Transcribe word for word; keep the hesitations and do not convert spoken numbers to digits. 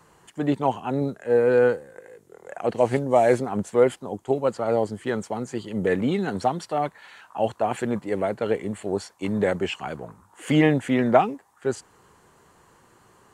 will ich noch an, äh, darauf hinweisen, am zwölften Oktober zweitausendvierundzwanzig in Berlin, am Samstag. Auch da findet ihr weitere Infos in der Beschreibung. Vielen, vielen Dank fürs